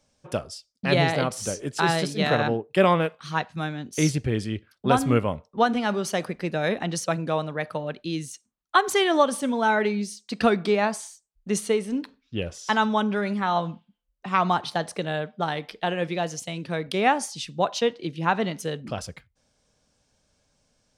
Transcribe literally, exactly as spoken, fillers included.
It does. And yeah, he's now up to date. It's, it's uh, just yeah. incredible. Get on it. Hype moments. Easy peasy. Let's one, move on. One thing I will say quickly though, and just so I can go on the record, is I'm seeing a lot of similarities to Code Geass this season. Yes. And I'm wondering how how much that's going to, like, I don't know if you guys have seen Code Geass. You should watch it. If you haven't, it's a... Classic.